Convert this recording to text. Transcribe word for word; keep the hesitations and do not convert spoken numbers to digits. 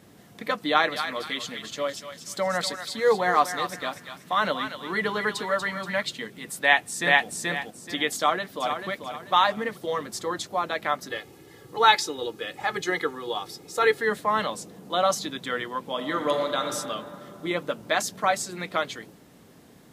Pick up the items from the location of your choice, store in our secure warehouse in Ithaca, finally, redeliver to wherever you move next year. It's that simple. That simple. To get started, fill out a quick five-minute form at storage squad dot com today. Relax a little bit, have a drink of Roelof's, study for your finals. Let us do the dirty work while you're rolling down the slope. We have the best prices in the country.